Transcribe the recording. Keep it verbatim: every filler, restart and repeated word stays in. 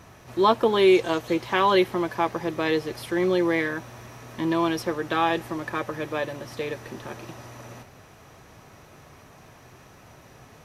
Luckily, a fatality from a copperhead bite is extremely rare, and no one has ever died from a copperhead bite in the state of Kentucky.